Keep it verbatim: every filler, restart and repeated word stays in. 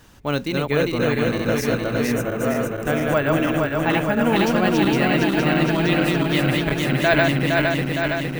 Bueno, tiene no, que ver con la alimentación también. Tal cual, bueno, bueno, Alejandro Giovanni,